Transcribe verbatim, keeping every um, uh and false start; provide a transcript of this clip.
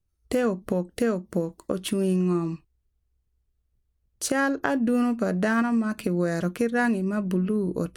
te opok te opok ocung i ngom. Cal aduno pa dano ma kiwero ki rangi ma bulu